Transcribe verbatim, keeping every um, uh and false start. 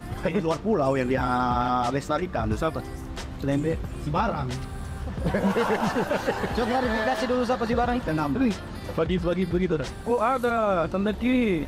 Di luar pulau yang dia lestarikan, itu apa? Selembe Sibarang. Coba klarifikasi dulu siapa Sibarang? Tenang. Bagi-bagi begitu. Oh ada, tanda kiri.